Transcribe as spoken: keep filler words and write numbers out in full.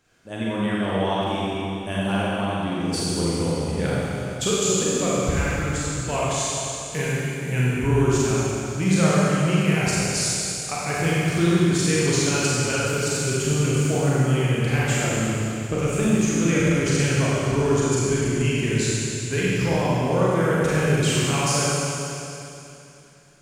anywhere near Milwaukee, and I don't want to do this, is what he told me. Yeah. So, so think about the Packers, the Bucks, and, and the Brewers now. These are unique assets. I, I think clearly the state of Wisconsin benefits to the tune of four hundred million dollars in tax revenue. But the thing that you really have to understand about the Brewers that's a bit unique is they draw more of their attendance from outside